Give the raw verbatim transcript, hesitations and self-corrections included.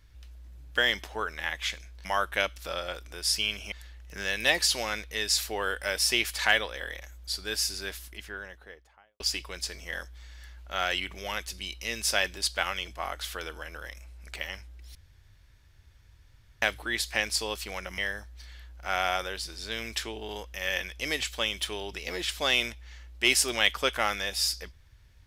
Very important action. Mark up the, the scene here. And the next one is for a safe title area. So this is if, if you're going to create a title sequence in here, uh, you'd want it to be inside this bounding box for the rendering. Okay. Have grease pencil if you want to mirror. Uh, there's a zoom tool and image plane tool. The image plane, basically when I click on this, it